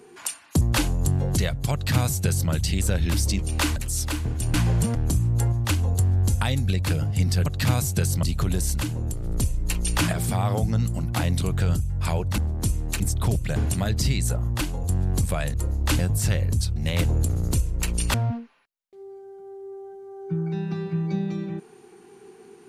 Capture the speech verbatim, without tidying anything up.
Der Podcast des Malteser Hilfsdienstes. Einblicke hinter Podcast des die Kulissen. Erfahrungen und Eindrücke Hautdienst Koblenz Malteser. Weil er zählt. Nee.